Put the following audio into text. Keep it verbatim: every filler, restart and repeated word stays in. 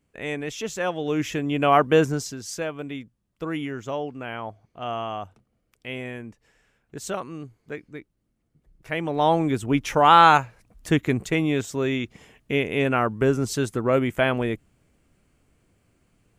and it's just evolution. You know, our business is seventy-three years old now, uh, and it's something that, that came along as we try to continuously in, in our businesses, the Roby family